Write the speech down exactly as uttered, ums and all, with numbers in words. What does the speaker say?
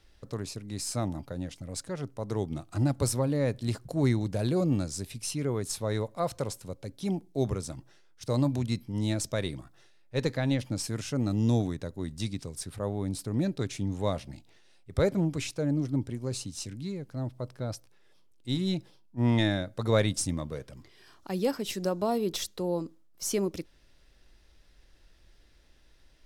которую Сергей сам нам, конечно, расскажет подробно, она позволяет легко и удаленно зафиксировать свое авторство таким образом, что оно будет неоспоримо. Это, конечно, совершенно новый такой диджитал-цифровой инструмент, очень важный. И поэтому мы посчитали нужным пригласить Сергея к нам в подкаст и э, поговорить с ним об этом. А я хочу добавить, что все мы...